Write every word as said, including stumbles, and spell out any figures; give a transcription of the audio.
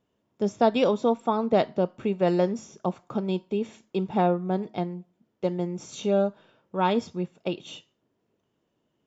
The study also found that the prevalence of cognitive impairment and dementia rise with age